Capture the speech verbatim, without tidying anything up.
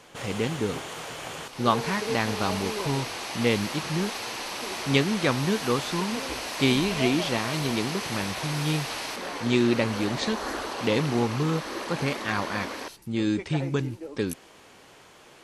thể đến được. Ngọn thác đang vào mùa khô nên ít nước. Những dòng nước đổ xuống chỉ rỉ rả như những bức màn thiên nhiên, như đang dưỡng sức để mùa mưa có thể ào ạt như thiên binh từ